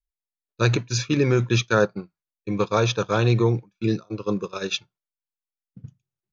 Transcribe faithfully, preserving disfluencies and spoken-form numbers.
Da gibt es viele Möglichkeiten im Bereich der Reinigung und vielen anderen Bereichen.